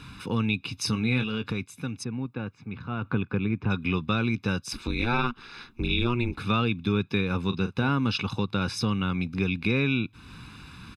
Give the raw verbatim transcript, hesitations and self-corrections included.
עוני קיצוני על רקע הצטמצמות הצמיחה הכלכלית הגלובלית הצפויה. מיליונים כבר איבדו את עבודתם, השלכות האסון המתגלגל.